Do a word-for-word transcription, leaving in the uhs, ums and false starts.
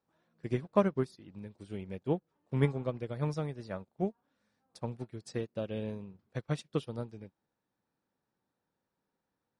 그게 효과를 볼 수 있는 구조임에도 국민 공감대가 형성이 되지 않고 정부 교체에 따른 백팔십 도 전환되는